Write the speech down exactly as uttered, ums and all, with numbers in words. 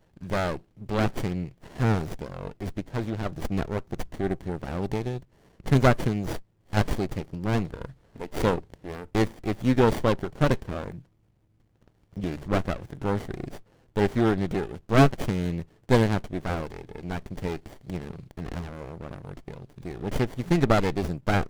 that blockchain has, though, is because you have this network that's peer-to-peer validated, transactions actually take longer. Like, so, yeah. if if you go swipe your credit card, you walk out with the groceries. But if you were to do it with blockchain, then it'd have to be validated, and that can take, you know, an hour or whatever to be able to do. Which, if you think about it, isn't that